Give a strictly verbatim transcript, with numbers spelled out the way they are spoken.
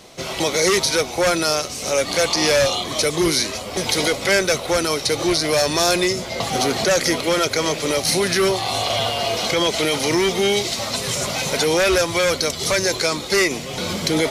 Mwaka hii tutakuwa na harakati ya uchaguzi. Tungependa kuwa na uchaguzi wa amani. Hatutaki kuona kama kuna fujo, kama kuna vurugu. Hata wale ambao watafanya kampeni tungependa